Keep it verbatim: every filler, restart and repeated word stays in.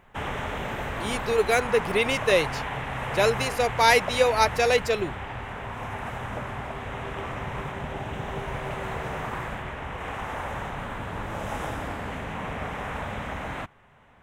ई दुर्गन्ध घृणित अछि। जल्दीसँ पाइ दियौ आ चलै चलू।